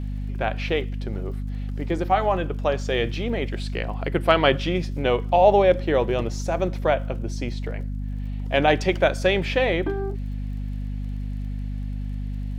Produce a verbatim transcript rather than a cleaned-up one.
that shape to move. Because if I wanted to play, say, a G major scale, I could find my G note all the way up here. I'll be on the seventh fret of the C string. And I take that same shape,